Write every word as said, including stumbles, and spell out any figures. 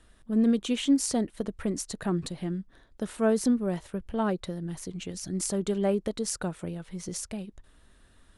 When the magician sent for the prince to come to him, the frozen breath replied to the messengers and so delayed the discovery of his escape.